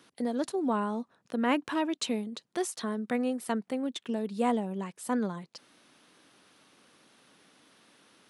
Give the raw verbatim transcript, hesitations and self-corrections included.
In a little while, the magpie returned, this time bringing something which glowed yellow like sunlight.